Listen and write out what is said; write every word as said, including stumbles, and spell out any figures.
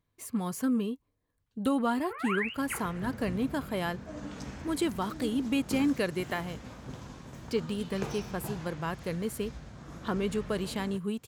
اس موسم میں دوبارہ کیڑوں کا سامنا کرنے کا خیال مجھے واقعی بے چین کر دیتا ہے۔ ٹڈی دل کے فصل برباد کرنے سے ہمیں جو پریشانی ہوئی تھی